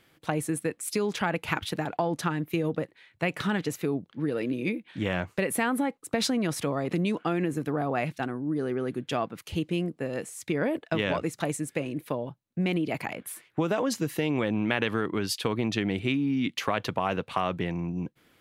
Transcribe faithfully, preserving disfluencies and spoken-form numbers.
places that still try to capture that old time feel, but they kind of just feel really new. Yeah. But it sounds like, especially in your story, the new owners of the railway have done a really, really good job of keeping the spirit of yeah. what this place has been for many decades. Well, that was the thing when Matt Everett was talking to me. He tried to buy the pub in